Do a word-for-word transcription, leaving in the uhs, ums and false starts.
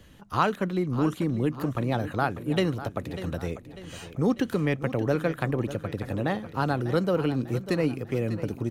ஆழ்கடலில் மூழ்கி மீட்கும் பணியாளர்களால் இடைநிறுத்தப்பட்டிருக்கின்றது. நூற்றுக்கும் மேற்பட்ட உடல்கள் கண்டுபிடிக்கப்பட்டிருக்கின்றன. ஆனால் இறந்தவர்களின் எத்தனை பேர் என்பது குறித்து